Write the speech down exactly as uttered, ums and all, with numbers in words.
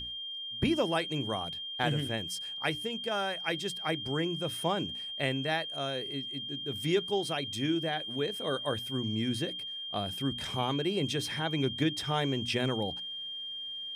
be the lightning rod at mm-hmm. events. I think uh, I just I bring the fun, and that uh, it, it, the vehicles I do that with are, are through music, uh, through comedy, and just having a good time in general.